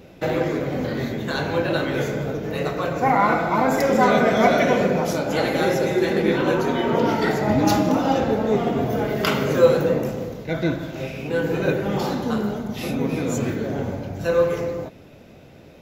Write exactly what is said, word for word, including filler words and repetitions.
Captain. Sir, okay.